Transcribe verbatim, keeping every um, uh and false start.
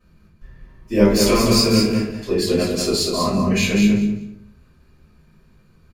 The Augustana Synod placed an emphasis on mission.